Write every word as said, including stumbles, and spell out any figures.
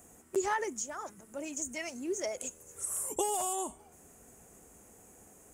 He had a jump, but he just didn't use it. Oh!